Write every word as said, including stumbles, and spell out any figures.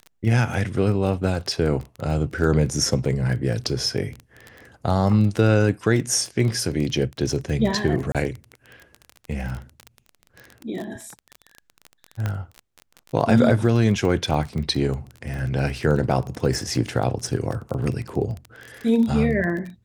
Yeah, I'd really love that too. Uh, the pyramids is something I've yet to see. Um, the Great Sphinx of Egypt is a thing too, Yes, right? Yeah. yes. Yeah. Well, I've I've Um, really enjoyed talking to you and uh, hearing about the places you've traveled to are, are really cool. same Um, here.